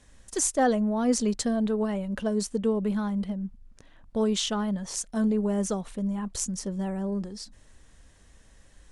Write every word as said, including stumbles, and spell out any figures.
Mister Stelling wisely turned away and closed the door behind him. Boys' shyness only wears off in the absence of their elders.